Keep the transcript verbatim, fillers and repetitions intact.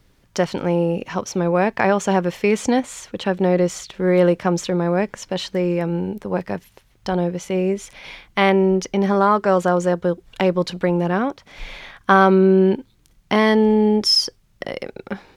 definitely helps my work. I also have a fierceness, which I've noticed really comes through my work, especially um, the work I've done overseas. And in Halal Girls, I was able able to bring that out. Um, and